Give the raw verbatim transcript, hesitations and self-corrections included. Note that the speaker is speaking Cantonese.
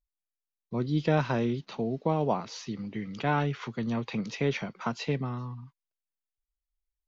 我依家喺土瓜灣禪聯街，附近有停車場泊車嗎